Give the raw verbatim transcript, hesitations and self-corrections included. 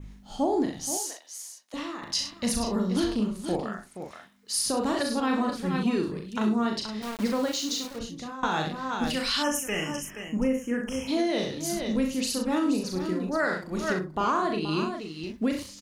wholeness. Wholeness. That is what we're looking for. So that is what I want for you. I want your relationship with God, with your husband, with your kids, with your surroundings, with your work, with your body, with